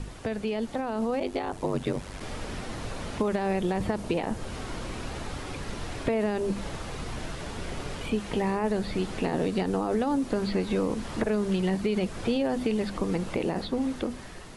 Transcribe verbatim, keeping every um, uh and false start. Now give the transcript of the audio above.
¿Perdía el trabajo ella o yo por haberla sapeado? Pero sí, claro, sí, claro, ella no habló, entonces yo reuní las directivas y les comenté el asunto.